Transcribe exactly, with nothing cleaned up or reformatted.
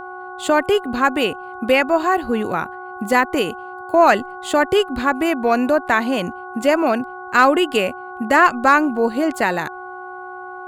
ᱥᱚᱴᱷᱤᱠ ᱵᱷᱟᱵᱮ ᱵᱮᱵᱚᱦᱟᱨ ᱦᱩᱭᱩᱜᱼᱟ ᱡᱟᱛᱮ ᱠᱚᱞ ᱥᱚᱴᱷᱤᱠ ᱵᱷᱟᱵᱮ ᱵᱚᱱᱫᱚ ᱛᱟᱦᱮᱱ ᱡᱮᱢᱚᱱ ᱟᱹᱣᱲᱤ ᱜᱮ ᱫᱟᱜ ᱵᱟᱝ ᱵᱚᱦᱮᱞ ᱪᱟᱞᱟᱜ ᱾